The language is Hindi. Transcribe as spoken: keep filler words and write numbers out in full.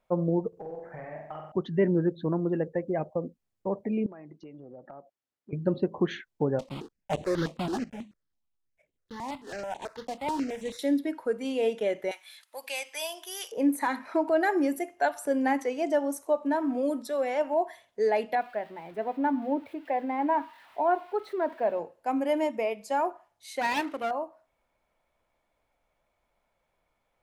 तो मूड ऑफ है, आप कुछ देर म्यूजिक सुनो, मुझे लगता है कि आपका टोटली माइंड चेंज हो जाता है, आप एकदम से खुश हो जाते हैं। आपको लगता है ना? यार अ, आपको पता है म्यूजिशियंस भी खुद ही यही कहते हैं। वो कहते हैं कि इंसानों को ना म्यूजिक तब सुनना चाहिए जब उसको अपना मूड जो है वो लाइट अप करना है, जब अपना मूड ठीक करना है ना। और कुछ मत करो, कमरे में बैठ जाओ, शांत रहो।